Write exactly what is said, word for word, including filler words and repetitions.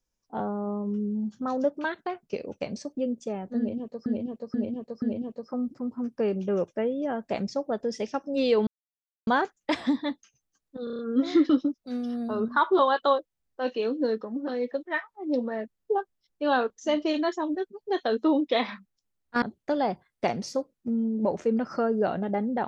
uh, mau nước mắt á, kiểu cảm xúc dâng trào. Tôi ừ. nghĩ là tôi không nghĩ là tôi không nghĩ là tôi không nghĩ là tôi không không không kìm được cái uh, cảm xúc và tôi sẽ khóc nhiều mất. ừ. ừ, khóc luôn á. Tôi tôi kiểu người cũng hơi cứng rắn nhưng mà nhưng mà xem phim nó xong nước mắt nó tự tuôn trào. À, tức là cảm xúc bộ phim nó khơi gợi, nó đánh động